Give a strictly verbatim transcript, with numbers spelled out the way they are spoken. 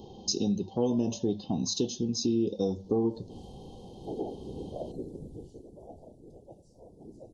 in the parliamentary constituency of Berwick.